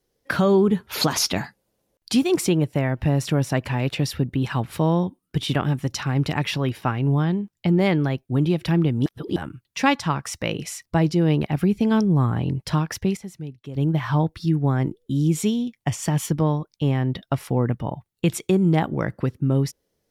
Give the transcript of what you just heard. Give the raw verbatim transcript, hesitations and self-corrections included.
Code Fluster. Do you think seeing a therapist or a psychiatrist would be helpful, but you don't have the time to actually find one? And then, like, when do you have time to meet them? Try Talkspace. By doing everything online, Talkspace has made getting the help you want easy, accessible, and affordable. It's in network with most